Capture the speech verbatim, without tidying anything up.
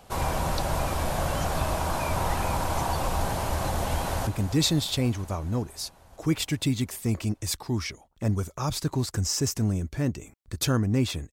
When conditions change without notice, quick strategic thinking is crucial. And with obstacles consistently impending, determination